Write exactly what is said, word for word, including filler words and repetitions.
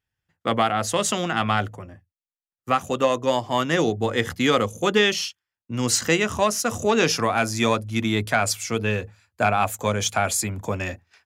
و بر اساس اون عمل کنه و خودآگاهانه و با اختیار خودش نسخه خاص خودش رو از یادگیری کسب شده در افکارش ترسیم کنه